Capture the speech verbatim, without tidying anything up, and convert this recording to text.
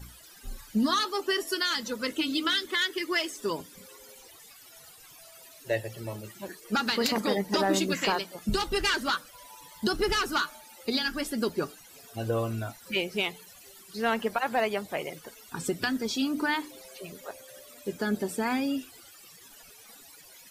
Nuovo personaggio, perché gli manca anche questo. Dai, facciamo un va bene, let's go. Doppio cinque stelle. Doppio Kazuha. Doppio Kazuha. Eliana, questo è doppio. Madonna. Sì, sì. Ci sono anche Barbara e Yanfei dentro. A settantacinque. cinque. settantasei.